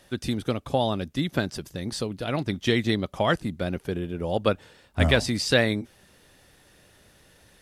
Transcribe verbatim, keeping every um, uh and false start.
the team's going to call on a defensive thing. So I don't think J J McCarthy benefited at all. But I no. guess he's saying